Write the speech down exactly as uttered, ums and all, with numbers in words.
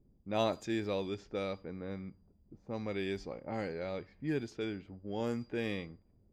Nazis, all this stuff, and then somebody is like, all right, Alex, if you had to say there's one thing